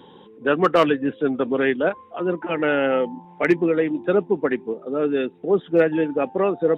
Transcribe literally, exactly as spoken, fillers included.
dermatologist என்ற முறையில் அதற்கான படிப்புகளையும் சிறப்பு படிப்பு, அதாவது போஸ்ட் கிராஜுவேட்டுக்கு அப்புறம் சிறப்பு